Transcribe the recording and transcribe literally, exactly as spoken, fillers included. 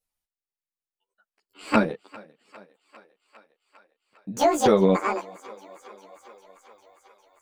はい。ジョジョは